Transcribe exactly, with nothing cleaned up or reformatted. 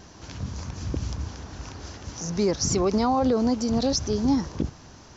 сбер сегодня у алены день рождения